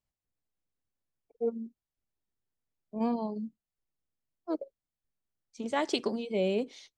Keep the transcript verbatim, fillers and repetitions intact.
Ừ. Đúng rồi. Ừ, chính xác chị cũng như thế.